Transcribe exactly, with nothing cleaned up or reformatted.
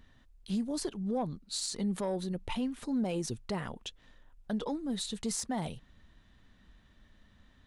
He was at once involved in a painful maze of doubt and almost of dismay.